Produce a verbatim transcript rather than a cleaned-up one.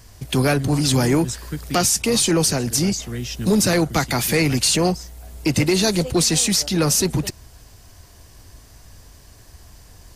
électoral provisoire parce que selon ça le dit, moun sa yo pas qu'à faire élection était déjà un processus qui lancé pour